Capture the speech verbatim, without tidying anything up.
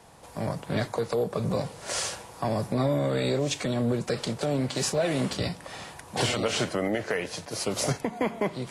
Вот, у меня какой-то опыт был. Вот, ну и ручки у меня были такие тоненькие, слабенькие. Ты что, на что вы намекаете-то, собственно? И